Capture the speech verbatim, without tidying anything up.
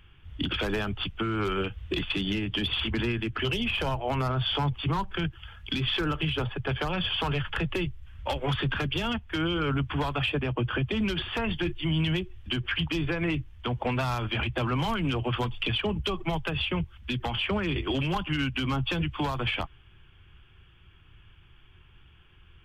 il fallait un petit peu euh, essayer de cibler les plus riches. Or, on a un sentiment que les seuls riches dans cette affaire-là, ce sont les retraités. Or, on sait très bien que le pouvoir d'achat des retraités ne cesse de diminuer depuis des années. Donc, on a véritablement une revendication d'augmentation des pensions et au moins du, de maintien du pouvoir d'achat.